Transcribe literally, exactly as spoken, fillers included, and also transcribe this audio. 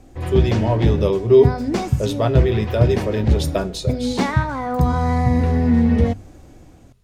L'estudi mòbil del grup es van habilitar diferents estances.